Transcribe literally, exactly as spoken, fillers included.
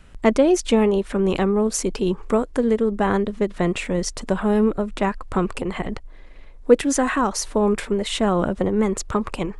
A day's journey from the Emerald City brought the little band of adventurers to the home of Jack Pumpkinhead, which was a house formed from the shell of an immense pumpkin.